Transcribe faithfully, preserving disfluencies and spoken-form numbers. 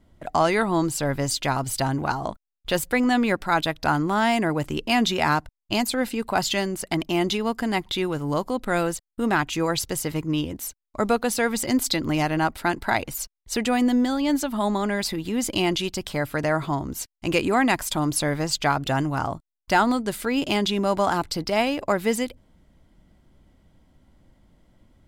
Get all your home service jobs done well. Just bring them your project online or with the Angie app, answer a few questions, and Angie will connect you with local pros who match your specific needs. Or book a service instantly at an upfront price. So join the millions of homeowners who use Angie to care for their homes and get your next home service job done well. Download the free Angie mobile app today or visit